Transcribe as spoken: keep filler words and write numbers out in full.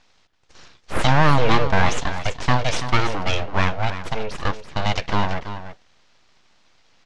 Several members of the Kodesh family were victims of political